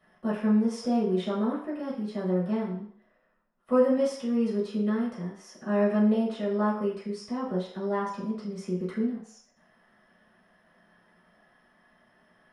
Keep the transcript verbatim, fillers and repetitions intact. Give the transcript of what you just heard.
But from this day we shall not forget each other again, for the mysteries which unite us are of a nature likely to establish a lasting intimacy between us.